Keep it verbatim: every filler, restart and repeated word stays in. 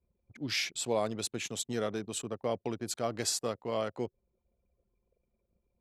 už svolání bezpečnostní rady, to jsou taková politická gesta, taková jako